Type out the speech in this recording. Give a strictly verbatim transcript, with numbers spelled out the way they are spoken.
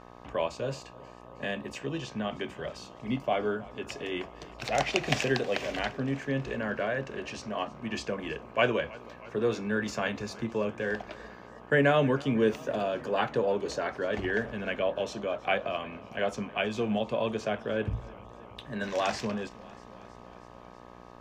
processed, and it's really just not good for us. We need fiber. It's a it's actually considered like a macronutrient in our diet. It's just not, we just don't eat it. By the way, for those nerdy scientist people out there, right now I'm working with uh, galacto-oligosaccharide here, and then I got also got I um I got some iso-malto-oligosaccharide, and then the last one is